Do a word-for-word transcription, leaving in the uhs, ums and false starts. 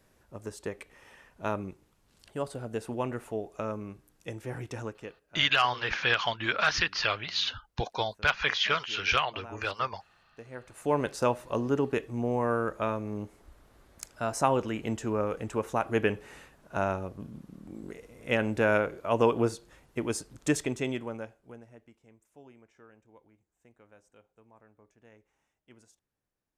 of the stick. Um, you also have this wonderful um, and very delicate. Uh, Il a en effet rendu assez de service pour qu'on perfectionne ce genre de gouvernement. The hair to form itself a little bit more um, uh, solidly into a into a flat ribbon, uh, and uh, although it was it was discontinued when the when the head became fully mature into what we think of as the, the modern bow today, it was a